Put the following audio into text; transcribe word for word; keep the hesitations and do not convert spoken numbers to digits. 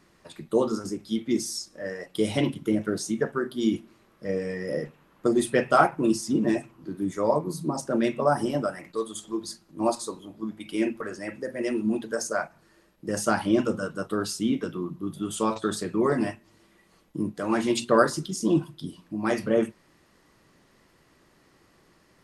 acho que todas as equipes é, querem que tenha torcida, porque é, pelo espetáculo em si, né, dos jogos, mas também pela renda, né, que todos os clubes, nós que somos um clube pequeno, por exemplo, dependemos muito dessa, dessa renda da, da torcida, do, do, do sócio-torcedor, né, então a gente torce que sim, que o mais breve